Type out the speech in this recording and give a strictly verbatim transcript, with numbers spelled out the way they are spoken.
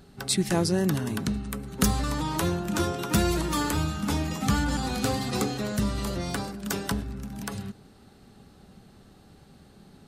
two thousand nine.